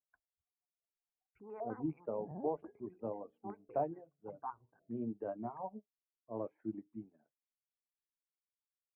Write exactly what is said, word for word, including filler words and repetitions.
Habita els boscos de les muntanyes de Mindanao a les Filipines.